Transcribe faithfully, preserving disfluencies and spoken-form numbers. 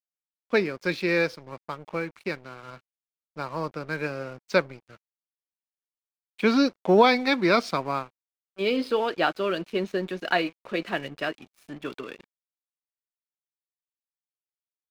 会有这些什么防窥片啊，然后的那个证明啊，就是国外应该比较少吧？你意思说亚洲人天生就是爱窥探人家隐私就对了？